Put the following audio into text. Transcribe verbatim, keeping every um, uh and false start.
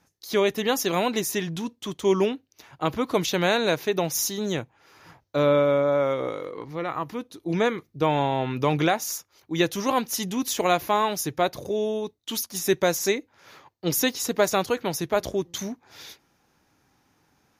qui aurait été bien, c'est vraiment de laisser le doute tout au long, un peu comme Shyamalan l'a fait dans Signe, euh, voilà, un peu, t- ou même dans, dans Glass, où il y a toujours un petit doute sur la fin, on sait pas trop tout ce qui s'est passé, on sait qu'il s'est passé un truc, mais on sait pas trop tout.